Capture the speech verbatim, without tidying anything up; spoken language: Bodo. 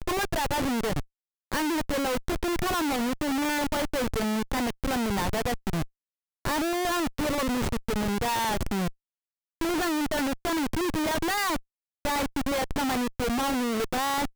¿Cómo trabajo? Ando por la última cara me hizo una vuelta y con mi cara toda me la agarra así. Ahora quiero mi secundaria así. No van a entrar en el tiempo y hablar. Ya hay que ver la manita de mano y de paz.